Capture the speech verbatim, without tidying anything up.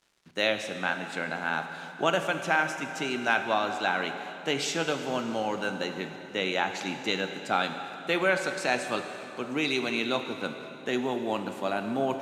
There's a manager and a half. What a fantastic team that was, Larry. They should have won more than they did. They actually did at the time. They were successful, but really when you look at them, they were wonderful and more